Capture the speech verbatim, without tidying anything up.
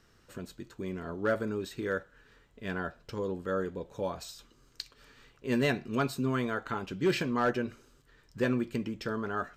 difference between our revenues here and our total variable costs. And then once knowing our contribution margin, then we can determine our